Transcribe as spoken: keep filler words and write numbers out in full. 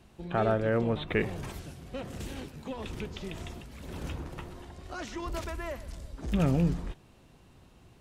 Caralho, eu mosquei. Gosto disso. Ajuda, bebê. Não.